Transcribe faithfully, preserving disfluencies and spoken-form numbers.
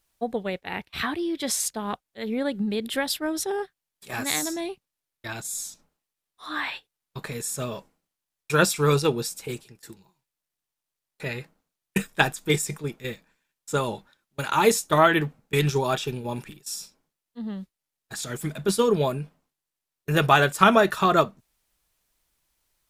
all the way back. How do you just stop? You're like mid Dressrosa yes. in the anime? Yes. Why? Okay, so Dressrosa was taking too long. Okay? That's basically it. So, when I started binge watching One Piece, mm-hmm. I started from episode one, and then by the time I caught up